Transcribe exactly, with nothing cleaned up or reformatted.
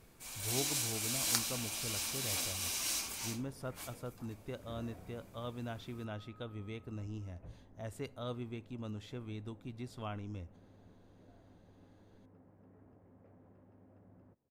भोग भोगना उनका मुख्य लक्ष्य रहता है, जिनमें सत असत, नित्य अनित्य, अविनाशी विनाशी का विवेक नहीं है। ऐसे अविवेकी मनुष्य वेदों की जिस वाणी में